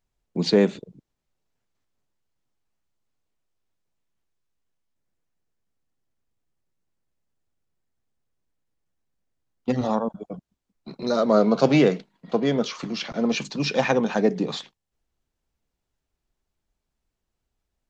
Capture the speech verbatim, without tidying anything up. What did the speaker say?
وسافر. يا نهار ابيض. لا، ما, ما طبيعي. طبيعي ما تشوفلوش، انا ما شفتلوش اي حاجه من الحاجات دي اصلا.